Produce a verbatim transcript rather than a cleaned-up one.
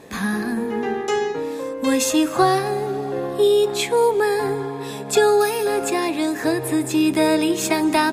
我喜欢一出门就为了家人和自己的理想打